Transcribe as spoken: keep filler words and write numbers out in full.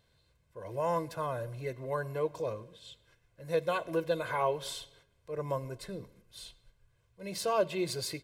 For a long time he had worn no clothes and had not lived in a house but among the tombs. When he saw Jesus, he